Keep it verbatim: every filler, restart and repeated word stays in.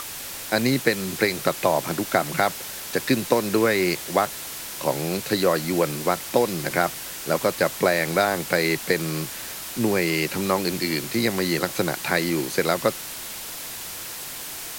อันนี้เป็นเพลงตัดต่อพันธุกรรมครับจะขึ้นต้นด้วยวรรคของทยอยยวนวรรคต้นนะครับแล้วก็จะแปลงร่างไปเป็นหน่วยทำนองอื่นๆที่ยังมีลักษณะไทยอยู่เสร็จแล้วก็